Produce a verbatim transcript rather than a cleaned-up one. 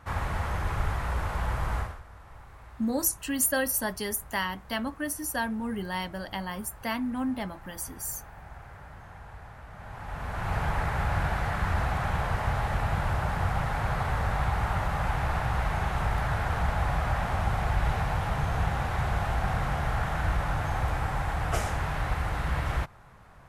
Most research suggests that democracies are more reliable allies than non-democracies.